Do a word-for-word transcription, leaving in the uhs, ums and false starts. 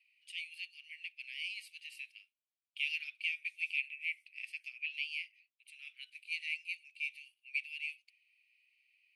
अच्छा user government ने बनाया ही इस वजह से था कि अगर आपके यहाँ पे कोई कैंडिडेट ऐसा काबिल नहीं है तो चुनाव रद्द किए जाएंगे, उनकी जो उम्मीदवारी हो